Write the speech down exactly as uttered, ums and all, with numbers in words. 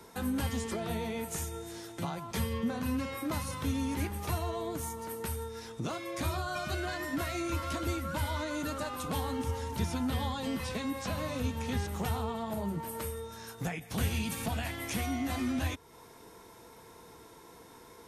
Magistrates, by good men it must be repulsed. The covenant made can be voided at once. Disanoint him, take his crown. They plead for their king and they